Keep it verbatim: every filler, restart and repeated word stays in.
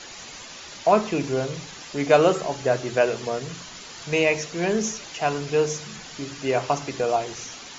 All children, regardless of their development, may experience challenges if they are hospitalized.